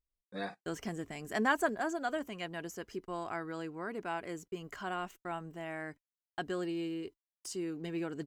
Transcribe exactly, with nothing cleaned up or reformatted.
Yeah. Those kinds of things. And that's, an, that's another thing I've noticed that people are really worried about is being cut off from their ability to maybe go to the